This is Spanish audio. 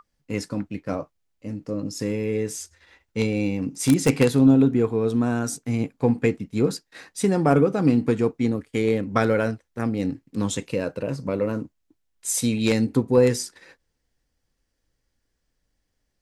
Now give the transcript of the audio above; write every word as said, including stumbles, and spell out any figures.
es complicado. Entonces, eh, sí, sé que es uno de los videojuegos más eh, competitivos. Sin embargo, también pues yo opino que Valorant también no se queda atrás. Valorant, si bien tú puedes